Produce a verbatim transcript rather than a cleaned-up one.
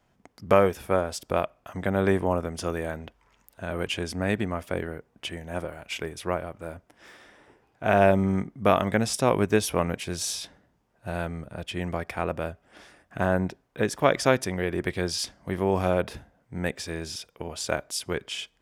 both first, but I'm going to leave one of them till the end, uh, which is maybe my favourite tune ever, actually. It's right up there. Um, but I'm going to start with this one, which is um, a tune by Calibre. And it's quite exciting, really, because we've all heard mixes or sets which